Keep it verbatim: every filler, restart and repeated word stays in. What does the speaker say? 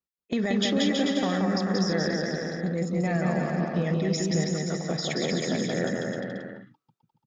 Eventually, the farm was preserved and is now Andy Smith's Equestrian Center.